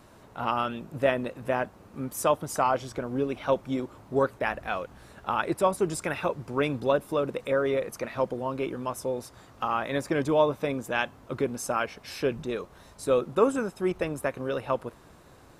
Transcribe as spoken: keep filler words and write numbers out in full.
um, then that self-massage is going to really help you work that out. Uh, it's also just going to help bring blood flow to the area. It's going to help elongate your muscles, uh, and it's going to do all the things that a good massage should do. So those are the three things that can really help with